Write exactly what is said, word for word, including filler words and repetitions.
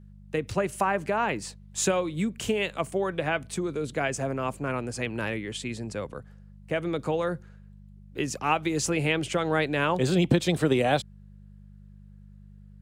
They play five guys. So you can't afford to have two of those guys have an off night on the same night or your season's over. Kevin McCullough is obviously hamstrung right now. Isn't he pitching for the Astros?